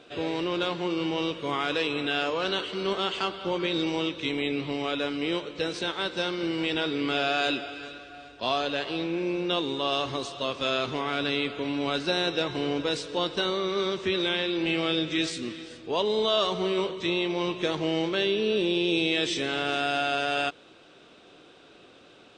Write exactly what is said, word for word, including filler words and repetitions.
يكون له الملك علينا ونحن أحق بالملك منه ولم يؤت سعة من المال. قال إن الله اصطفاه عليكم وزاده بسطة في العلم والجسم والله يؤتي ملكه من يشاء.